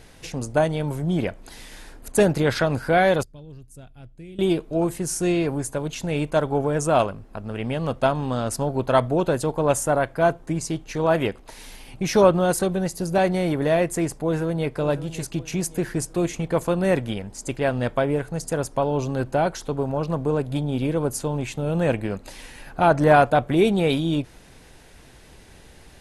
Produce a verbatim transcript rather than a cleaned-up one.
зданием в мире. В центре Шанхая расположатся отели, офисы, выставочные и торговые залы. Одновременно там смогут работать около сорока тысяч человек. Еще одной особенностью здания является использование экологически чистых источников энергии. Стеклянные поверхности расположены так, чтобы можно было генерировать солнечную энергию. А для отопления и